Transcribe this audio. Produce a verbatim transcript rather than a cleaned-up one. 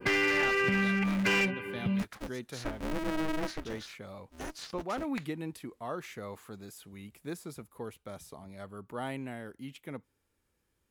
The family. It's great to have you. Great show. But why don't we get into our show for this week? This is, of course, Best Song Ever. Brian and I are each going to